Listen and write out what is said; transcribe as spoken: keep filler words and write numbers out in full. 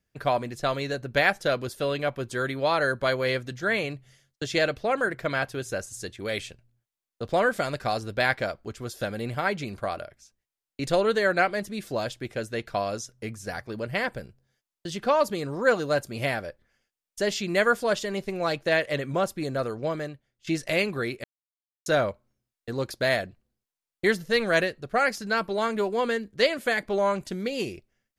called me to tell me that the bathtub was filling up with dirty water by way of the drain, so she had a plumber to come out to assess the situation. The plumber found the cause of the backup, which was feminine hygiene products. He told her they are not meant to be flushed because they cause exactly what happened. So she calls me and really lets me have it. Says she never flushed anything like that and it must be another woman. She's angry, and so it looks bad. Here's the thing, Reddit. The products did not belong to a woman. They, in fact, belong to me.